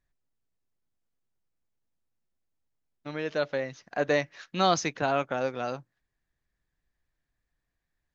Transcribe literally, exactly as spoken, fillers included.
No mire transferencia. Ate- No, sí, claro, claro, claro.